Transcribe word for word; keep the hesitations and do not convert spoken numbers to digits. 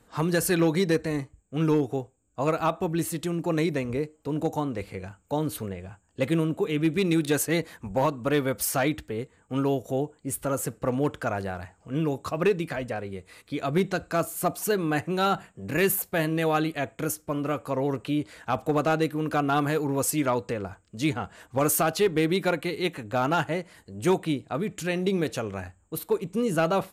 हम जैसे लोग ही देते हैं उन लोगों को। अगर आप पब्लिसिटी उनको नहीं देंगे तो उनको कौन देखेगा, कौन सुनेगा। लेकिन उनको एबीपी न्यूज़ जैसे बहुत बड़े वेबसाइट पे उन लोगों को इस तरह से प्रमोट करा जा रहा है, उन लोगों को खबरें दिखाई जा रही है कि अभी तक का सबसे महंगा ड्रेस पहनने वाली एक्ट्रेस पंद्रह करोड़ की। आपको बता दें कि उनका नाम है उर्वशी राउतेला। जी हाँ, वर्साचे बेबी करके एक गाना है जो कि अभी ट्रेंडिंग में चल रहा है, उसको इतनी ज़्यादा